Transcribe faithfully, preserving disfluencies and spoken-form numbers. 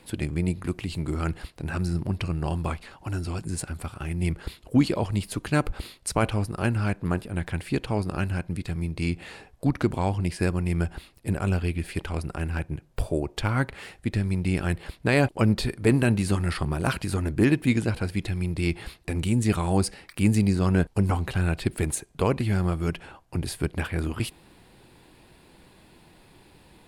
zu den wenigen Glücklichen gehören, dann haben Sie es im unteren Normbereich und dann sollten Sie es einfach einnehmen. Ruhig auch nicht zu knapp, zweitausend Einheiten, manch einer kann viertausend Einheiten Vitamin D gut gebrauchen. Ich selber nehme in aller Regel viertausend Einheiten pro Tag Vitamin D ein. Naja, und wenn dann die Sonne schon mal lacht, die Sonne bildet, wie gesagt, das Vitamin D, dann gehen Sie raus, gehen Sie in die Sonne. Und noch ein kleiner Tipp, wenn es deutlich wärmer wird und es wird nachher so richtig